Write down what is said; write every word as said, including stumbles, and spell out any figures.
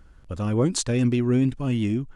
But I won't stay and be ruined by you.